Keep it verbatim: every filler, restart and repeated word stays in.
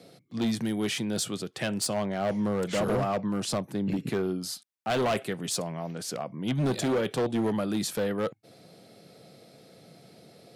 leaves me wishing this was a ten-song album or a double sure. album or something, because I like every song on this album. Even the yeah. two I told you were my least favorite.